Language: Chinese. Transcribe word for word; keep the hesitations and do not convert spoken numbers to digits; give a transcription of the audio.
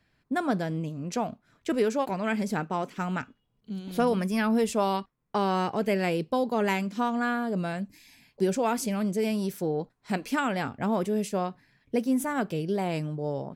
那么的凝重。就比如說廣東人很喜歡煲湯嘛、嗯、所以我們經常會說呃，我哋嚟煲個靚湯啦咁樣。比如說我要形容你這件衣服很漂亮，然後我就會說你件衫又幾靚喎，